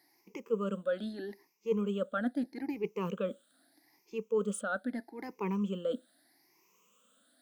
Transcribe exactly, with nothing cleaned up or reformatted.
வீட்டுக்கு வரும் வழியில் என்னுடைய பணத்தை திருடி விட்டார்கள். இப்போது சாப்பிடக்கூட பணம் இல்லை.